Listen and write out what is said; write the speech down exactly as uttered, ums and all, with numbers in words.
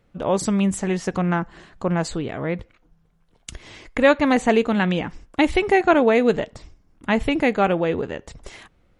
It also means salirse con la, con la suya, right? Creo que me salí con la mía. I think I got away with it. I think I got away with it.